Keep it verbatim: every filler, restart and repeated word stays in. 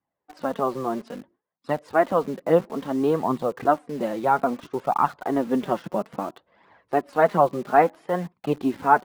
zweitausendneunzehn. Seit zweitausendelf unternehmen unsere Klassen der Jahrgangsstufe acht eine Wintersportfahrt. Seit zweitausenddreizehn geht die Fahrt